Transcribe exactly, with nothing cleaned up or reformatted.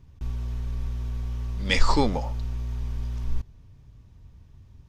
Mejumo.